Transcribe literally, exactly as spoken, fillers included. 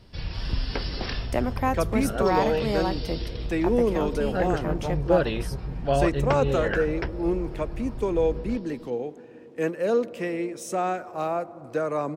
Democrats were sporadically elected at the county and township levels. Se trata de un capítulo bíblico en el que se ha derramado